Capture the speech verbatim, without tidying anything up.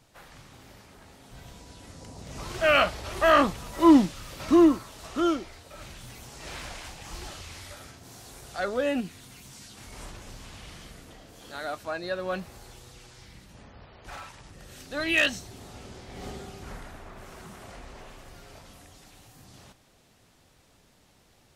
Uh, uh, ooh, ooh, ooh. I win. Now I gotta find the other one. There he is.